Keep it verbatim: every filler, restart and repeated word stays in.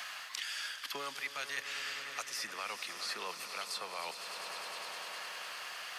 V tvojom prípade, a ty si dva roky usilovne pracoval,